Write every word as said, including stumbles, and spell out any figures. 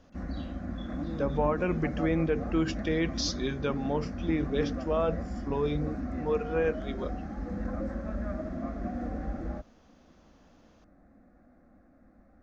The border between the two states is the mostly westward flowing Murray River.